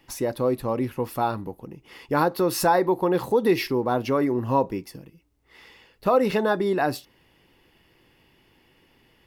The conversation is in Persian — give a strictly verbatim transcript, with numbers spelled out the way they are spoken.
شخصیت‌های تاریخ رو فهم بکنه یا حتی سعی بکنه خودش رو بر جای اونها بگذاره. تاریخ نبیل از